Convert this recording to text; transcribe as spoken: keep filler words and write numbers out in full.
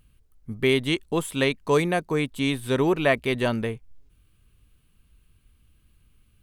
ਬੇਜੀ ਉਸ ਲਈ ਕੋਈ ਨਾ ਕੋਈ ਚੀਜ਼ ਜ਼ਰੂਰ ਲੈ ਕੇ ਜਾਂਦੇ.